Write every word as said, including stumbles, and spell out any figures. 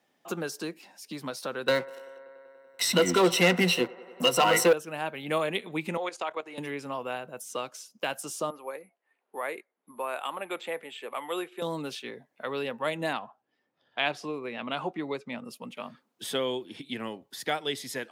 optimistic. Excuse my stutter there. Let's go championship. That's how I say that's going to happen. You know, and it, we can always talk about the injuries and all that. That sucks. That's the Suns' way, right? But I'm going to go championship. I'm really feeling this year. I really am right now. I absolutely am. And I hope you're with me on this one, John. So, you know, Scott Lacey said,